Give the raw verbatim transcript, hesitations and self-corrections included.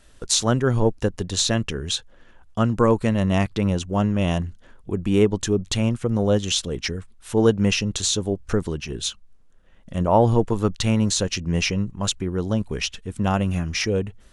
But Slender hoped that the dissenters, unbroken and acting as one man, would be able to obtain from the legislature full admission to civil privileges, and all hope of obtaining such admission must be relinquished if Nottingham should,